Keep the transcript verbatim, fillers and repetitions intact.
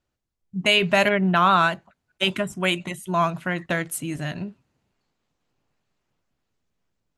They better not make us wait this long for a third season.